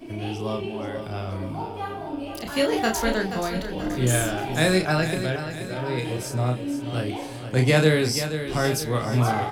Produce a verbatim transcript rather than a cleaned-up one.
and there's a lot more. Um, I feel like that's where they're going towards. Yeah, I think I like it better. That way, it's not like like yeah, there's parts where are more